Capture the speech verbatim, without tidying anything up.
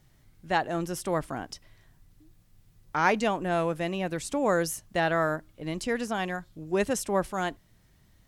that owns a storefront. I don't know of any other stores that are an interior designer with a storefront